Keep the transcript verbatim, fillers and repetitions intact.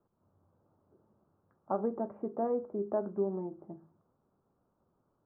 А вы так считаете и так думаете.